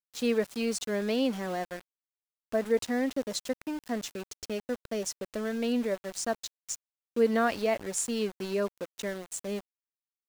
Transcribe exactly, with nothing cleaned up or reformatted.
She refused to remain, however, but returned to the stricken country to take her place with the remainder of her subjects, who had not yet received the yoke of German slavery.